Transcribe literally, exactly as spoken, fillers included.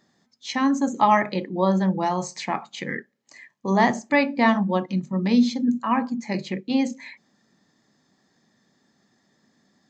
Chances are it wasn't well structured. Let's break down what information architecture is.